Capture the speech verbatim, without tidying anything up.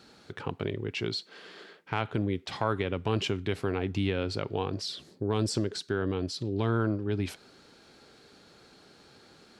the company, which is how can we target a bunch of different ideas at once, run some experiments, learn really fast.